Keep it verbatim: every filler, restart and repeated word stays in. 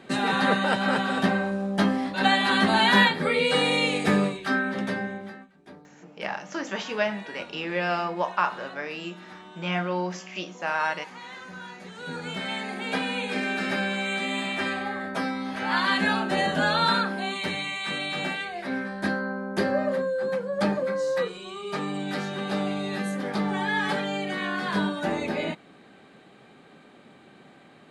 Yeah, so especially went to that area, walk up the very narrow streets. Ah, that